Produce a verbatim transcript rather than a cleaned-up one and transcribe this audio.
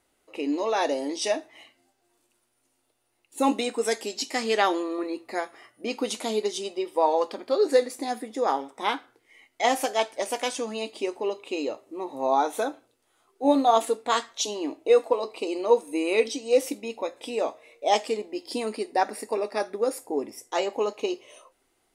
Ok, no laranja. São bicos aqui de carreira única, bico de carreira de ida e volta. Todos eles têm a videoaula, tá? Essa, essa cachorrinha aqui eu coloquei, ó, no rosa. O nosso patinho eu coloquei no verde. E esse bico aqui, ó, é aquele biquinho que dá pra você colocar duas cores. Aí eu coloquei